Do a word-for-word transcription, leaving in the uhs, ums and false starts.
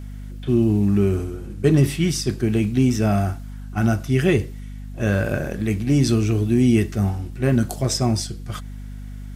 tout le bénéfice que l'Église a, en a tiré. Euh, L'Église aujourd'hui est en pleine croissance.